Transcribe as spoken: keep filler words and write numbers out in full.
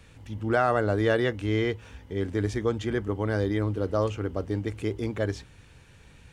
Titulaba en la diaria que el T L C con Chile propone adherir a un tratado sobre patentes que encarece